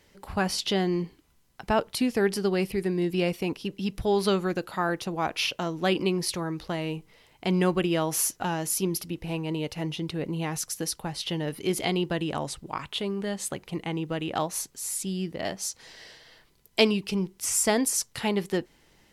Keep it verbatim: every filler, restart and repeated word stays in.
question about two thirds of the way through the movie, I think he, he pulls over the car to watch a lightning storm play, and nobody else uh, seems to be paying any attention to it. And he asks this question of, is anybody else watching this? Like, can anybody else see this? And you can sense kind of the